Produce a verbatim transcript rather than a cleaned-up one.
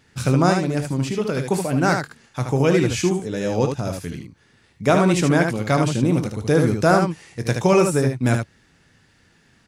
חלמה אם אני אף ממשיל אותה לקוף ענק, הקורא לי לשוב אל היערות האפלים. גם אני שומע כבר כמה שנים, אתה כותב יותם, את הקול הזה מה...